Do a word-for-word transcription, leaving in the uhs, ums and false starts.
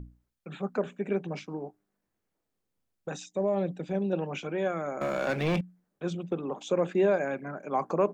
بنفكر في فكره مشروع. بس طبعا انت فاهم ان المشاريع يعني ايه نسبه الخساره فيها، يعني العقارات